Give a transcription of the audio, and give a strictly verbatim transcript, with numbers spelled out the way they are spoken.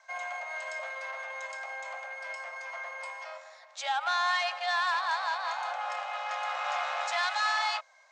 Jamaica, Jamaica.